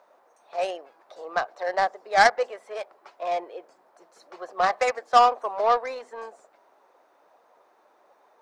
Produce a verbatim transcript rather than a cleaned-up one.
hey, came out, turned out to be our biggest hit, and it, it was my favorite song for more reasons.